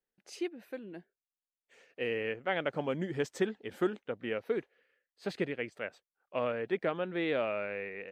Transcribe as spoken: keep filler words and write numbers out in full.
Tippe følgende? Øh, hver gang der kommer en ny hest til, et føl, der bliver født, så skal det registreres. Og det gør man ved at